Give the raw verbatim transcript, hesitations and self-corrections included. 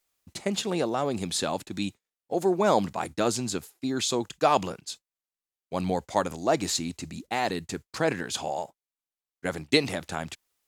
intentionally allowing himself to be overwhelmed by dozens of fear-soaked goblins. One more part of the legacy to be added to Predator's Hall. Revan didn't have time to